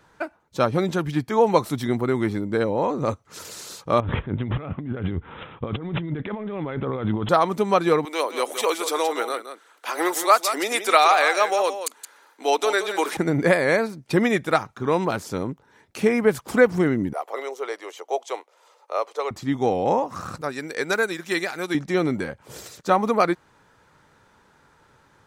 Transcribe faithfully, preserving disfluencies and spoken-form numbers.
자, 현인철 피디 뜨거운 박수 지금 보내고 계시는데요. 아, 좀 불안합니다, 지금. 어, 젊은 친구인데 깨방정을 많이 떨어가지고. 자, 아무튼 말이죠, 여러분들. 혹시 어디서 전화 오면은, 박명수가 재미는 있더라. 애가 뭐, 뭐 어떤 애인지 모르겠는데, 재미는 있더라. 그런 말씀. 케이비에스 쿨 에프엠입니다. 박명수 라디오쇼 꼭 좀, 아, 부탁을 드리고. 하, 나 옛, 옛날에는 이렇게 얘기 안 해도 일 등이었는데. 자, 아무튼 말이죠.